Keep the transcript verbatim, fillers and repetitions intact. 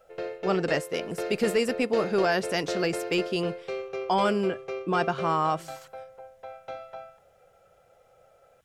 one of the best things, because these are people who are essentially speaking on my behalf.